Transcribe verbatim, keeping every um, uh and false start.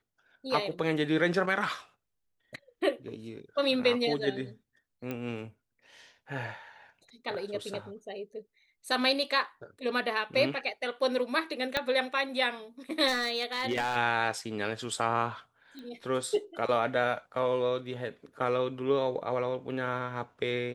Iya, Aku iya. pengen jadi Ranger Merah. Ya, iya. Pemimpinnya Aku jadi. soalnya. Hmm. Kalau Ah, ingat-ingat susah. masa itu. Sama ini Kak, belum ada H P, Hmm. pakai telepon rumah dengan kabel yang panjang. Ya kan? Ya, sinyalnya susah. Iya. Terus kalau ada kalau di head- kalau dulu awal-awal punya H P